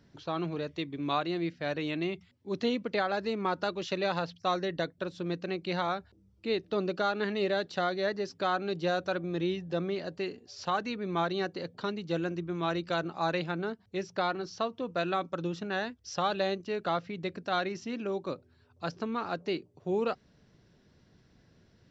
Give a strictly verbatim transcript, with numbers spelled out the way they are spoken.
ਨੁਕਸਾਨ ਹੋ ਰਿਹਾ ਤੇ ਬਿਮਾਰੀਆਂ ਵੀ ਫੈਲ ਰਹੀਆਂ ਨੇ। ਉੱਥੇ ਹੀ ਪਟਿਆਲਾ ਦੇ ਮਾਤਾ ਕੁਸ਼ਲਿਆ ਹਸਪਤਾਲ ਦੇ ਡਾਕਟਰ ਸੁਮਿਤ ਨੇ ਕਿਹਾ ਕਿ ਧੁੰਦ ਕਾਰਨ ਹਨੇਰਾ ਛਾ ਗਿਆ, ਜਿਸ ਕਾਰਨ ਜ਼ਿਆਦਾਤਰ ਮਰੀਜ਼ ਦਮੇ ਅਤੇ ਸਾਹ ਦੀਆਂ ਬਿਮਾਰੀਆਂ ਅਤੇ ਅੱਖਾਂ ਦੀ ਜਲਣ ਦੀ ਬਿਮਾਰੀ ਕਾਰਨ ਆ ਰਹੇ ਹਨ। ਇਸ ਕਾਰਨ ਸਭ ਤੋਂ ਪਹਿਲਾਂ ਪ੍ਰਦੂਸ਼ਣ ਹੈ। ਸਾਹ ਲੈਣ 'ਚ ਕਾਫੀ ਦਿੱਕਤ ਆ ਰਹੀ ਸੀ। ਲੋਕ ਅਸਥਮਾ ਅਤੇ ਹੋਰ